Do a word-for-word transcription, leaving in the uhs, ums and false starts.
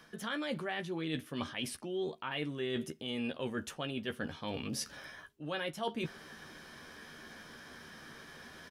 The time I graduated from high school, I lived in over twenty different homes. When I tell people